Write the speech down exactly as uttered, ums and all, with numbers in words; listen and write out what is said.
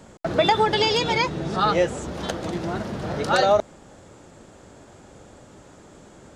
बेटा फोटो ले लिए मेरे? यस। एक बार और